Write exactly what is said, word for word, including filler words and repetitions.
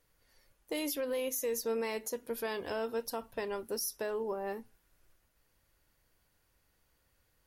These releases were made to prevent overtopping of the spillway.